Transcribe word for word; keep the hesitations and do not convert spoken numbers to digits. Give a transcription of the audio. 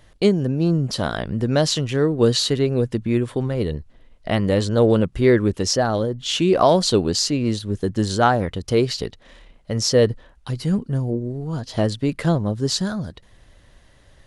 In the meantime, the messenger was sitting with the beautiful maiden, and as no one appeared with the salad, she also was seized with a desire to taste it, and said, "I don't know what has become of the salad."